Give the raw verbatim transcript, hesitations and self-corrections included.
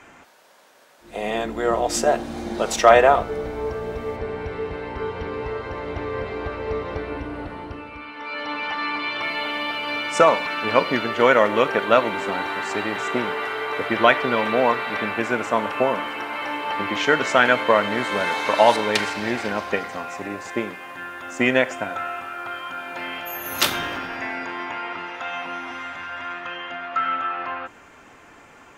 And we're all set. Let's try it out. So, we hope you've enjoyed our look at level design for City of Steam. If you'd like to know more, you can visit us on the forum. And be sure to sign up for our newsletter for all the latest news and updates on City of Steam. See you next time.